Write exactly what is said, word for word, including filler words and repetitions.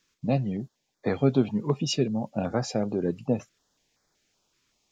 Nanyue est redevenu officiellement un vassal de la dynastie.